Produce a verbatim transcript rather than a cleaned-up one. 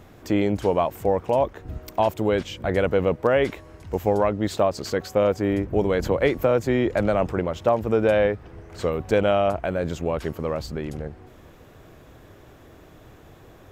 to about four o'clock, after which I get a bit of a break before rugby starts at six thirty, all the way till eight thirty, and then I'm pretty much done for the day. So dinner, and then just working for the rest of the evening.